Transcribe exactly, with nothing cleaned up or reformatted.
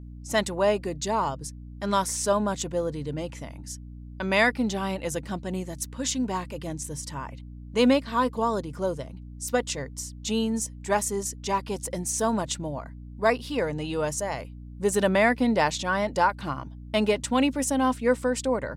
sent away good jobs, and lost so much ability to make things. American Giant is a company that's pushing back against this tide. They make high-quality clothing, sweatshirts, jeans, dresses, jackets, and so much more, right here in the U S A. Visit American Giant dot com and get twenty percent off your first order